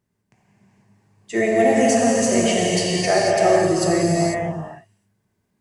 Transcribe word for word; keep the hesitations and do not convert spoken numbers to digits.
During one of these conversations, the driver told of his own